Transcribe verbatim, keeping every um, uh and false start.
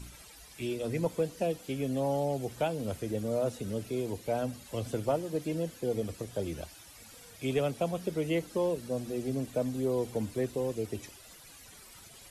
Y nos dimos cuenta que ellos no buscaban una feria nueva, sino que buscaban conservar lo que tienen, pero de mejor calidad. Y levantamos este proyecto donde viene un cambio completo de techo.